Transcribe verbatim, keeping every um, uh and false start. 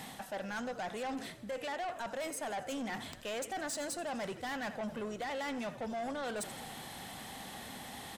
Fernando Carrión declaró a Prensa Latina que esta nación suramericana concluirá el año como uno de los